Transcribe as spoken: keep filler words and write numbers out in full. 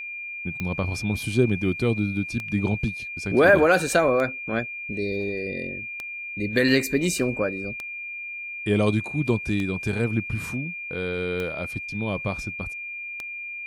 n'étendra pas forcément le sujet, mais des hauteurs de, de type des grands pics. C'est ça que ouais, voilà, c'est ça, ouais, ouais. ouais. Des... des belles expéditions, quoi, disons. Et alors, du coup, dans tes, dans tes rêves les plus fous, euh, effectivement, à part cette partie